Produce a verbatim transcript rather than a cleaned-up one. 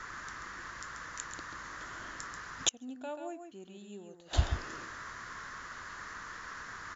черниковой период